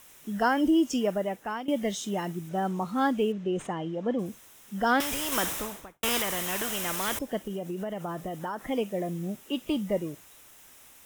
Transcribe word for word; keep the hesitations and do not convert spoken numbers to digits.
ಗಾಂಧೀಜಿಯವರ ಕಾರ್ಯದರ್ಶಿಯಾಗಿದ್ದ ಮಹಾದೇವ್ ದೇಸಾಯಿಯವರು ಗಾಂಧಿ ಮತ್ತು ಪಟೇಲರ ನಡುವಿನ ಮಾತುಕತೆಯ ವಿವರವಾದ ದಾಖಲೆಗಳನ್ನು ಇಟ್ಟಿದ್ದರು.